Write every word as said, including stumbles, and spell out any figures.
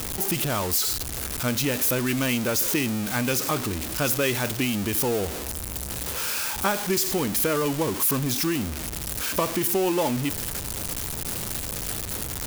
Filthy cows, and yet they remained as thin and as ugly as they had been before. At this point, Pharaoh woke from his dream, but before long he